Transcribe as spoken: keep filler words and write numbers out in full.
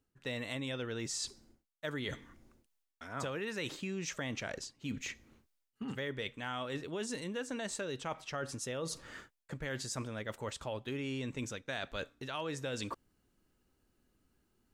than any other release every year. Wow. So it is a huge franchise. Huge. Hmm. It's very big. Now, it wasn't. It doesn't necessarily top the charts in sales compared to something like, of course, Call of Duty and things like that. But it always does increase.